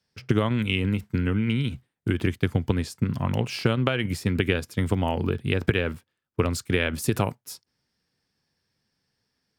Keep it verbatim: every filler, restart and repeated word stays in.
Første gang i nitten null ni uttrykte komponisten Arnold Schönberg sin begeistring for Mahler i et brev, hvor han skrev sitat: